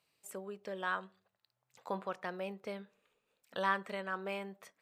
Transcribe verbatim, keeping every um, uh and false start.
se uită la comportamente, la antrenament,